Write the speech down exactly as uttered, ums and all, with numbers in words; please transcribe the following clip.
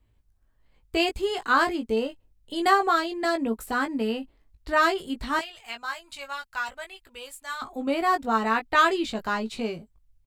તેથી આ રીતે ઇનામાઇનના નુકસાનને ટ્રાયઈથાઇલએમાઇન જેવા કાર્બનિક બેઝના ઉમેરા દ્વારા ટાળી શકાય છે.